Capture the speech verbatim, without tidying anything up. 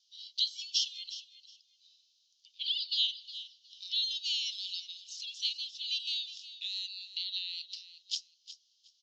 Does he show it? I don't know. I love it. Some say not for leave, and they're like,